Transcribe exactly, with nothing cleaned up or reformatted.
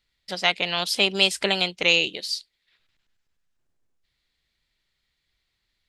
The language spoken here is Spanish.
o sea, que no se mezclen entre ellos.